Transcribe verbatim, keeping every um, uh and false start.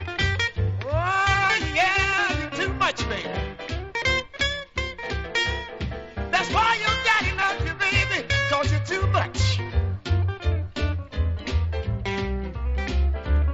Oh, yeah, you're too much, baby. That's why your daddy loves you, baby, because you're too much.